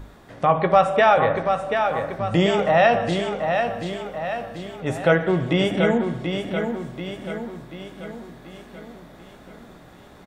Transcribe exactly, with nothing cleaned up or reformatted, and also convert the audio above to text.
तो आपके पास क्या आ गया? आपके पास क्या आ गया? D H D H D H equal to D U D U D you